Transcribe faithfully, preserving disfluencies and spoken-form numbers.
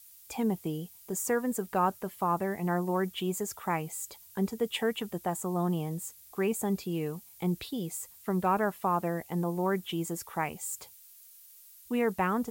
Timothy, the servants of God the Father and our Lord Jesus Christ, unto the church of the Thessalonians, grace unto you, and peace, from God our Father and the Lord Jesus Christ. We are bound to